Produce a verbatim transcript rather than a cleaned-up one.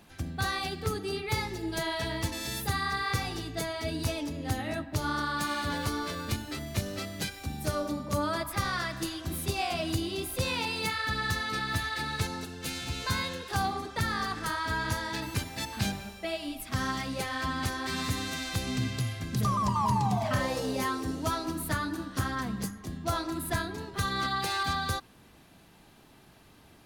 白肚的人儿晒得眼儿花，走过茶厅歇一歇呀，满头大汗喝杯茶呀，热红太阳往上爬呀，往上爬。